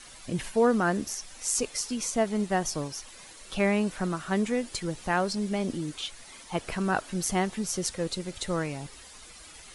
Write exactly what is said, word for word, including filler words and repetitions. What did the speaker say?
In four months, sixty-seven vessels, carrying from a hundred to a thousand men each, had come up from San Francisco to Victoria.